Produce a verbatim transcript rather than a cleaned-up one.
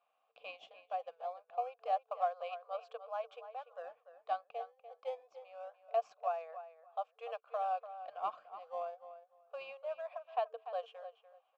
occasioned by the melancholy death of our late most obliging member, Duncan de Dinsmuir, Esquire, of Drunacrag and Auchnagoil, who you never have had the pleasure